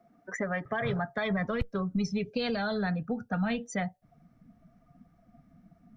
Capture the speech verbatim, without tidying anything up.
vaid parimat taimetoitu, mis viib keele alla nii puhta maitse